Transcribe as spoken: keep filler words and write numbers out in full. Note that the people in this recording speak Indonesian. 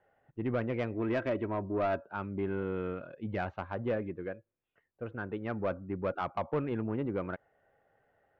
Jadi banyak yang kuliah kayak cuma buat ambil ijazah aja gitu kan. Terus nantinya buat dibuat apapun ilmunya juga mereka